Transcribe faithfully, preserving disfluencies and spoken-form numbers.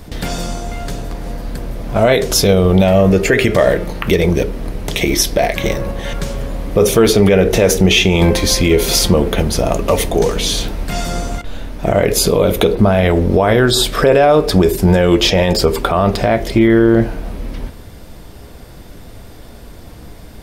All right, so now the tricky part, getting the case back in. But first I'm gonna test the machine to see if smoke comes out, of course. All right, so I've got my wires spread out with no chance of contact here.